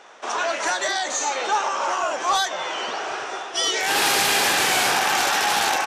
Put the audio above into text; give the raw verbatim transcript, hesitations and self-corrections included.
Kaddish! Good!